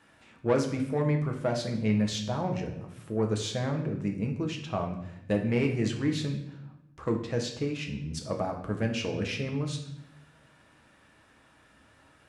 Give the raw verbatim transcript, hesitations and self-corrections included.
was before me professing a nostalgia for the sound of the English tongue that made his recent protestations about provincial a shameless